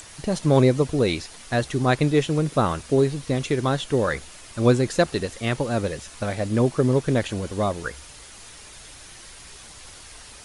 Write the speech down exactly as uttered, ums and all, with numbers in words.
The testimony of the police as to my condition when found fully substantiated my story and was accepted as ample evidence that I had no criminal connection with the robbery.